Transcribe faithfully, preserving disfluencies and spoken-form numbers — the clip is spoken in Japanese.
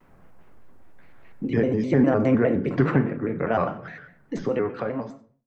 でにせんななねんぐらいにビットコインが来るから、でそれを買います。